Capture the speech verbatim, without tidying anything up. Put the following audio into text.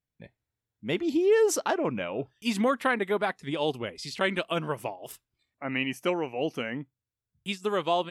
Maybe he is? I don't know. He's more trying to go back to the old ways. He's trying to unrevolve. I mean, he's still revolting. He's the revolving